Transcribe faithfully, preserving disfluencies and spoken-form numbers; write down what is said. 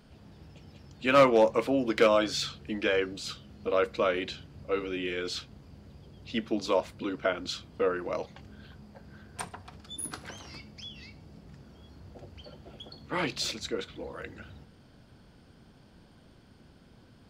You know what, of all the guys in games that I've played over the years, he pulls off blue pants very well. Right, let's go exploring.